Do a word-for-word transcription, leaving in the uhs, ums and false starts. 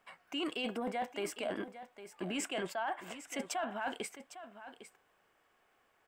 तीन एक दो हजार तेईस के बीस के अनुसार शिक्षा विभाग शिक्षा विभाग